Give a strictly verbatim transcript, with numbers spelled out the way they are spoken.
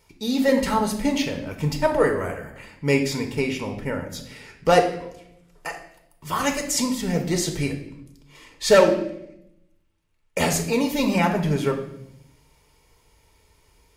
Even Thomas Pynchon, a contemporary writer, makes an occasional appearance. But Vonnegut seems to have disappeared. So, has anything happened to his...